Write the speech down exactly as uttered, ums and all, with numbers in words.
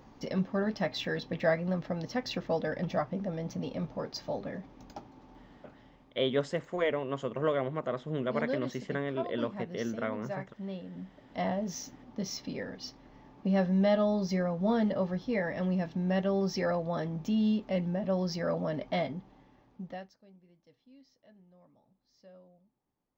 To import our textures by dragging them from the texture folder and dropping them into the imports folder. Ellos se fueron, nosotros logramos matar a su jungla para que nos hicieran el, el, el, el dragón ancestral. As the spheres. We have metal zero one over here, and we have metal zero one D and metal zero one N. That's going to be the diffuse and normal. So